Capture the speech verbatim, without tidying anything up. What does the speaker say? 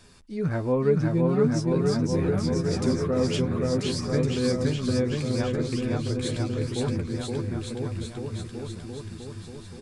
You have already have been already have already still crouching, crouching, thin layer, thin layer, picking up, picking up, picking up, picking up, picking up, picking up,